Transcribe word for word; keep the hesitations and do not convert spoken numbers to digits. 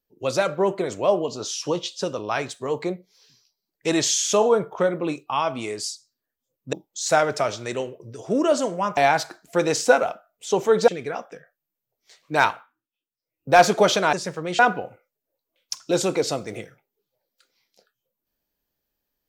Was that broken as well? Was the switch to the lights broken? It is so incredibly obvious that sabotage, and they don't, who doesn't want to ask for this setup? So for example, get out there. Now, that's a question I this information sample. Let's look at something here.